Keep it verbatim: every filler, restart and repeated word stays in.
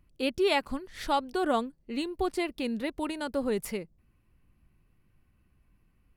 এটি এখন শব্দরং রিম্পোচের কেন্দ্রে পরিণত হয়েছে।